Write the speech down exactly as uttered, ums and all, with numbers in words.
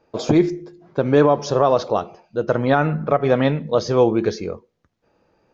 Swift també va observar l'esclat, determinant ràpidament la seva ubicació.